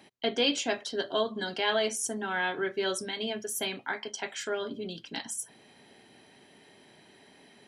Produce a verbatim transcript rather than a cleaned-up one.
A day trip to the old Nogales, Sonora reveals many of the same architectural uniqueness.